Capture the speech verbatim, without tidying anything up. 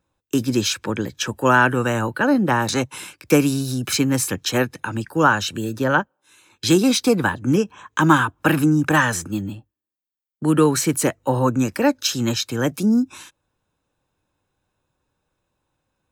I když podle čokoládového kalendáře, který jí přinesl čert a Mikuláš, věděla, že ještě dva dny a má první prázdniny. Budou sice o hodně kratší než ty letní,